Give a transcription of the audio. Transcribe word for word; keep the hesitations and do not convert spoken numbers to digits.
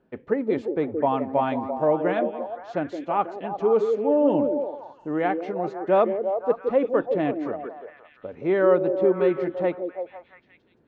A previous big bond buying program sent stocks into a swoon. The reaction was dubbed the taper tantrum. But here are the two major take